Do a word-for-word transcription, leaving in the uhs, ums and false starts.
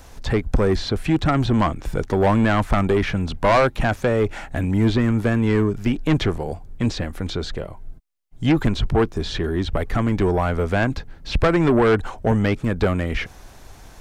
take place a few times a month at the Long Now Foundation's bar, cafe, and museum venue, The Interval, in San Francisco. You can support this series by coming to a live event, spreading the word, or making a donation.